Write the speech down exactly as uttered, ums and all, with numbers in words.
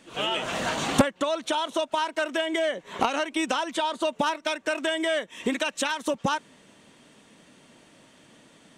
petrol चार सौ पार कर देंगे, अरहर की दाल चार सौ पार कर कर देंगे, इनका चार सौ पार